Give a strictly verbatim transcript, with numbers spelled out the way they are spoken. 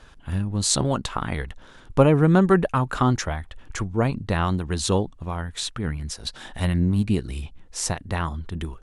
I was somewhat tired, but I remembered our contract to write down the result of our experiences and immediately sat down to do it.